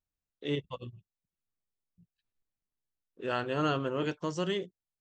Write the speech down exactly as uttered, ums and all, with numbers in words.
ايه طيب؟ يعني انا من وجهة نظري